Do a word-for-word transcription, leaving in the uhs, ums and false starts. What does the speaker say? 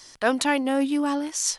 Don't I know you, Alice?